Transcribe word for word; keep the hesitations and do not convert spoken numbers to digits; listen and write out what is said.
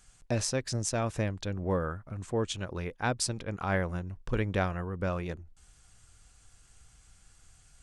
Essex and Southampton were, unfortunately, absent in Ireland, putting down a rebellion.